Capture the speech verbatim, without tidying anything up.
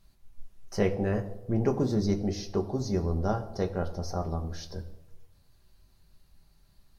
Tekne bin dokuz yüz yetmiş dokuz yılında tekrar tasarlanmıştı.